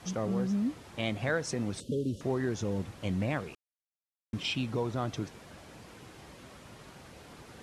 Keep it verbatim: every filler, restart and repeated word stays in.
Star Wars. Mm-hmm. And Harrison was thirty-four years old and married. And she goes on to